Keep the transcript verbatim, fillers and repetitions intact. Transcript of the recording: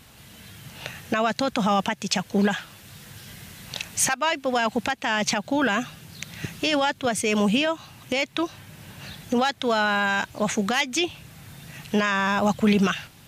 na watoto hawapati chakula. Sababu wa kupata chakula, hii watu wa sehemu hiyo yetu ni watu wa wafugaji na wakulima.